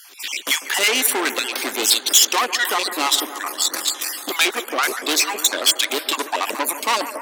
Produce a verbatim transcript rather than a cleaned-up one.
You pay for a doctor visit to start your diagnostic process. You may require additional tests to get to the bottom of a problem.